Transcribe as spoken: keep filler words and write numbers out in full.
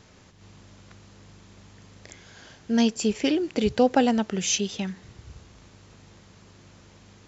найти фильм три тополя на плющихе